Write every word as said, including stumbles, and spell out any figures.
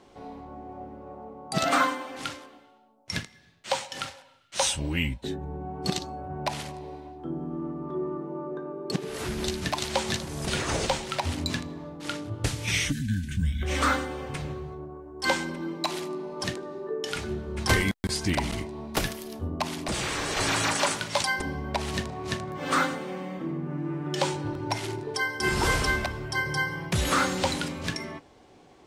Sweet. Sugar Crush. Tasty.